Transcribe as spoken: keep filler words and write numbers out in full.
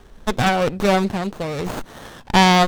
with our dorm counselors. Um,